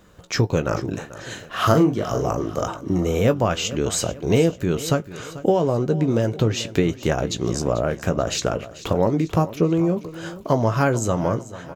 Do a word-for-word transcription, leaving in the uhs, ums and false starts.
Çok önemli. Hangi alanda neye başlıyorsak, ne yapıyorsak o alanda bir mentorship'e ihtiyacımız var arkadaşlar. Tamam, bir patronun yok ama her zaman